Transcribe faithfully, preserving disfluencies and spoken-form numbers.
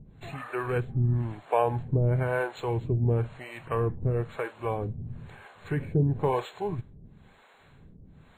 See the red moon, palm of my hands, also my feet are peroxide blonde. Friction cause full